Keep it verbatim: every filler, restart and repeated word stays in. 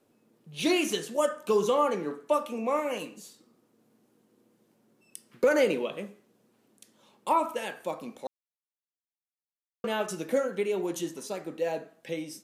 Jesus, what goes on in your fucking minds? But anyway, off that fucking part, now to the current video, which is the Psycho Dad Pays